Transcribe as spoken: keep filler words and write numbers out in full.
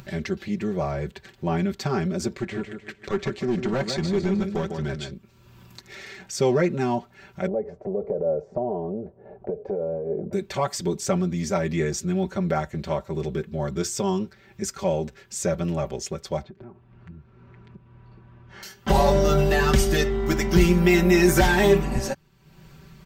entropy-derived line of time as a particular direction within the fourth dimension. So right now, I'd like to look at a song that uh, that talks about some of these ideas, and then we'll come back and talk a little bit more. This song is called Seven Levels. Let's watch it now. Paul announced it with a gleam in his eye.